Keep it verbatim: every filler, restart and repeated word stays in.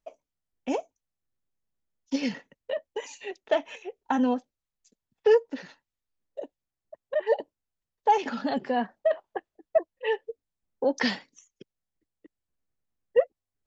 えさあの、スープ、最後なんか、おか